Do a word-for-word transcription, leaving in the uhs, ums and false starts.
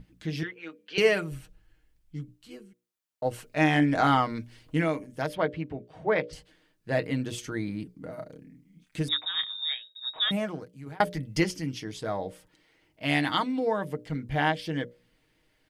because you you give you give yourself, and um, you know that's why people quit that industry because uh, you can't handle it. You have to distance yourself, and I'm more of a compassionate